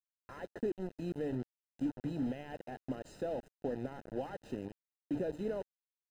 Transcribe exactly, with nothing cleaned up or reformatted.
I couldn't even be mad at myself for not watching because, you know,